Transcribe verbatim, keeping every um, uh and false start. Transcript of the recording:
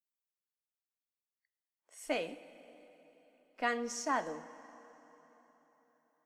C. Cansado.